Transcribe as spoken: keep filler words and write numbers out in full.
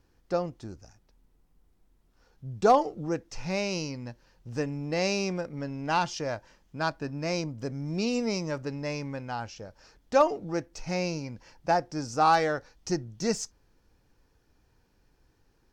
Don't do that. Don't retain the name Menashe, not the name, the meaning of the name Menashe. Don't retain that desire to dis